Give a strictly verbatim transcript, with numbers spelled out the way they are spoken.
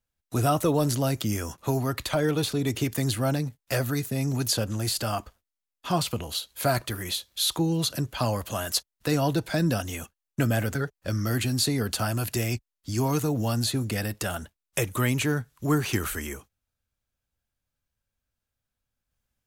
Without the ones like you, who work tirelessly to keep things running, everything would suddenly stop. Hospitals, factories, schools, and power plants, they all depend on you. No matter the emergency or time of day, you're the ones who get it done. At Grainger, we're here for you.